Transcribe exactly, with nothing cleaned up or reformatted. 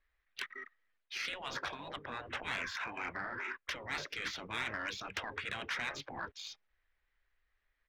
She was called upon twice, however, to rescue survivors of torpedo transports.